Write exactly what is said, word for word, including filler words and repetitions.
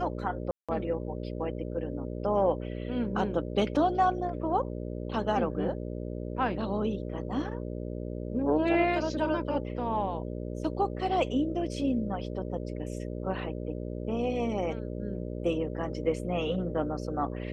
と関東は両方聞こえてくるのと、うんうん、あとベトナム語タガログが多いかな。うん、えー、知らなかった。そこからインド人の人たちがすっごい入ってきて、うんうん、っていう感じですね。インドのその